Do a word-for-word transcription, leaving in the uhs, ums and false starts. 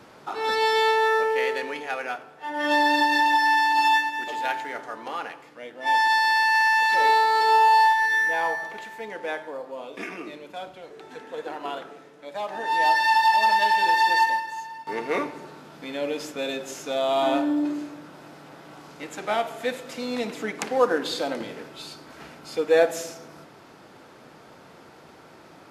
Okay, then we have it up, which is actually a harmonic. Right, right. Okay. Now put your finger back where it was, and without doing, to play the harmonic, and without hurting you, I want to measure this distance. Mm-hmm. We notice that it's uh, it's about fifteen and three quarters centimeters. So that's